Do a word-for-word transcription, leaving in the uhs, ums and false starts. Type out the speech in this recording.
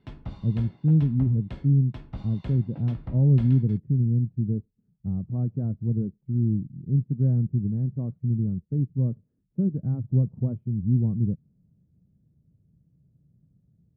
As I'm sure that you have seen, I'd like to ask all of you that are tuning into this uh, podcast, whether it's through Instagram, through the Man Talks community on Facebook, start to ask what questions you want me to